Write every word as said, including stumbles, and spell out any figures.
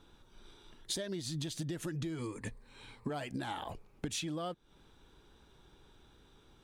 Sammy's just a different dude right now. But she loved